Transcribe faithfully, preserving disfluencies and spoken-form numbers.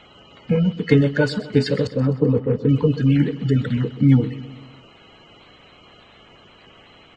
Una pequeña casa es arrastrada por la fuerza incontenible del río Ñuble.